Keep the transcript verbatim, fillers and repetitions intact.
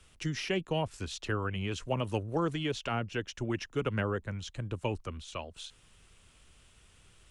To shake off this tyranny is one of the worthiest objects to which good Americans can devote themselves.